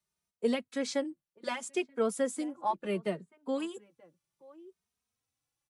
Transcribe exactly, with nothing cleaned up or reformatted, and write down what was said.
electrician, plastic processing operator, कोई